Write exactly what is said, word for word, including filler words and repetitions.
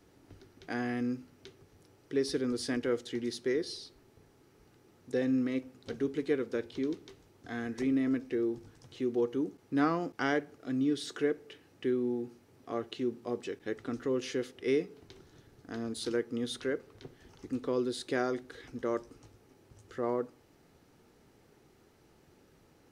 and place it in the center of three D space. Then make a duplicate of that cube and rename it to cube zero two. Now add a new script to our cube object. Hit control shift A and select new script. You can call this calc.prod